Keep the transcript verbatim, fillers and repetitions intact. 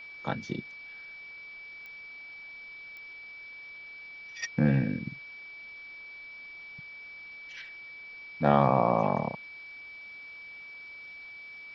感じ。うん。なあ。